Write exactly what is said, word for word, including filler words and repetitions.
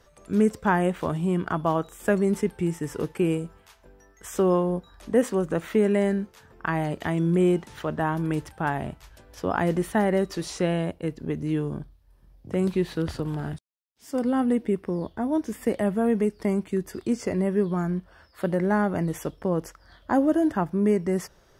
meat pie for him, about seventy pieces. Okay, so this was the filling I, I made for that meat pie. So I decided to share it with you. Thank you so, so much. So lovely people, I want to say a very big thank you to each and every one for the love and the support. I wouldn't have made this